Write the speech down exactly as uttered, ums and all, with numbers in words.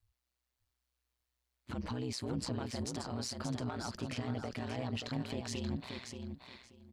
Von Pollys Wohnzimmerfenster aus konnte man auch die kleine Bäckerei am Strandweg sehen.